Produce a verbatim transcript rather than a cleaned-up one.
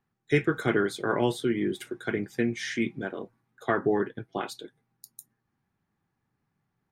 Paper cutters are also used for cutting thin sheet metal, cardboard, and plastic.